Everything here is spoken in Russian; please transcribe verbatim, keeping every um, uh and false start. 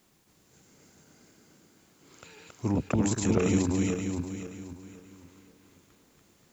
рутульский район